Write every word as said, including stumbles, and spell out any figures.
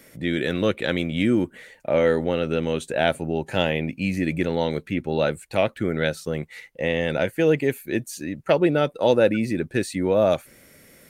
dude. And look, I mean, you are one of the most affable, kind, easy to get along with people I've talked to in wrestling. And I feel like if it's probably not all that easy to piss you off,